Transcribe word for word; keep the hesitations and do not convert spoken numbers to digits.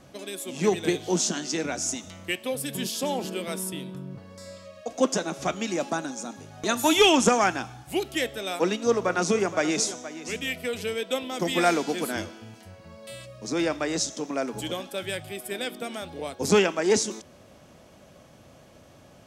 Yo peut changer racine. Que toi aussi tu changes de racine. Okota na famille ya bana nzambe. Yango yo zawana. Vous qui êtes là. Olingolo banazo yamba Yesu. Je veux dire que je vais donner ma vie à Jésus. Tu donnes ta vie à Christ, élève ta main droite.